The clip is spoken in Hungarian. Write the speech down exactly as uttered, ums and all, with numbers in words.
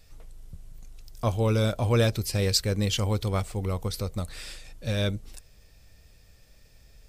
ahol, ahol el tudsz helyezkedni, és ahol tovább foglalkoztatnak.